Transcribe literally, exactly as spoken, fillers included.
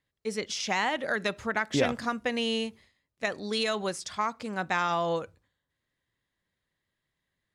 is it Shed or the production yeah. company that Leo was talking about?